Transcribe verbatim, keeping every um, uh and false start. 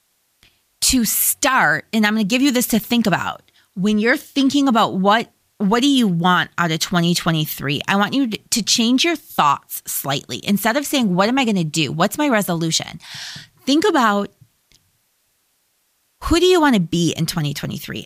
to start, and I'm going to give you this to think about. When you're thinking about what what do you want out of twenty twenty-three, I want you to change your thoughts slightly. Instead of saying, what am I going to do? What's my resolution? Think about, who do you want to be in twenty twenty-three?